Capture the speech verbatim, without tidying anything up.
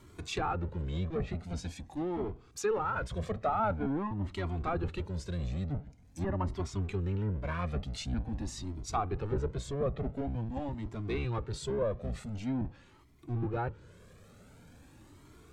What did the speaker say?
chateado comigo, achei que você ficou, sei lá, desconfortável, eu não fiquei à vontade, eu fiquei constrangido. E era uma situação que eu nem lembrava que tinha acontecido, sabe? Talvez a pessoa trocou meu nome também, ou a pessoa confundiu o lugar.